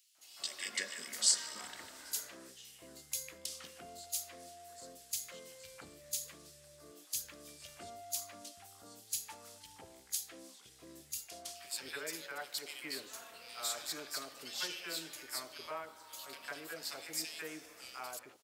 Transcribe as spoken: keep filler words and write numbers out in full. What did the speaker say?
I can get you your supply. It's very interactive experience. Uh, students can ask me questions, you can ask about, you can even actually save uh,